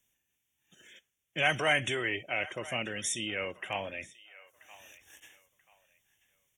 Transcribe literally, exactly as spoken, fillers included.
And I'm Brian Dewey, uh, co-founder and C E O of Colony.